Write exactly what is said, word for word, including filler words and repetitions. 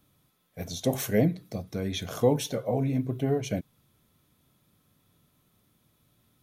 Het is toch vreemd dat deze grootste olie-importeur zijn